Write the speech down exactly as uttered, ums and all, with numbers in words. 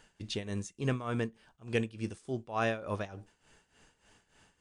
Jennings. In a moment, I'm going to give you the full bio of our